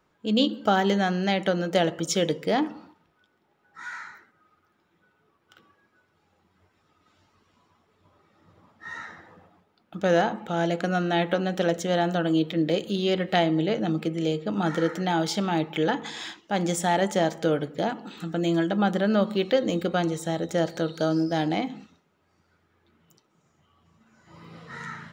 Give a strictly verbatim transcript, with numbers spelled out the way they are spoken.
ഇനി പാല് നന്നായിട്ടൊന്ന് തിളപ്പിച്ചെടുക്കുക. അപ്പോൾ ഇതാ പാലൊക്കെ നന്നായിട്ടൊന്ന് തിളച്ച് വരാൻ തുടങ്ങിയിട്ടുണ്ട്. ഈ ഒരു ടൈമിൽ നമുക്കിതിലേക്ക് മധുരത്തിന് ആവശ്യമായിട്ടുള്ള പഞ്ചസാര ചേർത്ത് കൊടുക്കുക. അപ്പോൾ നിങ്ങളുടെ മധുരം നോക്കിയിട്ട് നിങ്ങൾക്ക് പഞ്ചസാര ചേർത്ത് കൊടുക്കാവുന്നതാണ്.